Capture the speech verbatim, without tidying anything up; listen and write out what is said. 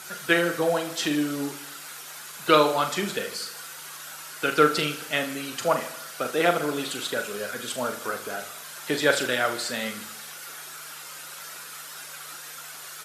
they're going to go on Tuesdays, the thirteenth and the twentieth. But they haven't released their schedule yet. I just wanted to correct that. Because yesterday I was saying